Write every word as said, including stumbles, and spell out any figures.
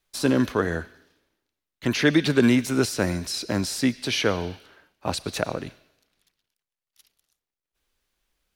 listen in prayer, contribute to the needs of the saints, and seek to show hospitality.